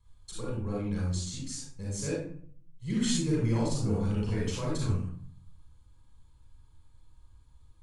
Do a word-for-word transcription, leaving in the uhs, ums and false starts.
sweat running down his cheeks, and said, "You see that we also know how to play a tritone."